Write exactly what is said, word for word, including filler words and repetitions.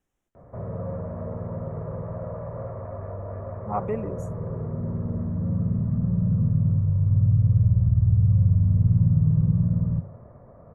Ah, beleza.